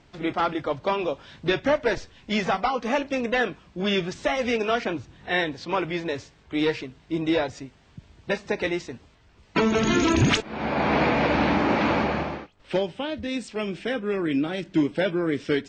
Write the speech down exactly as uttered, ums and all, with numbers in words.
Republic of Congo. The purpose is about helping them with saving notions and small business creation in D R C. Let's take a listen. For five days from February ninth to February thirteenth,